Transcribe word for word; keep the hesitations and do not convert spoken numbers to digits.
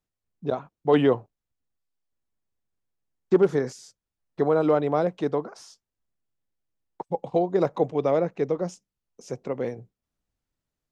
Ya, voy yo. ¿Qué prefieres? ¿Que mueran los animales que tocas? ¿O, o que las computadoras que tocas se estropeen?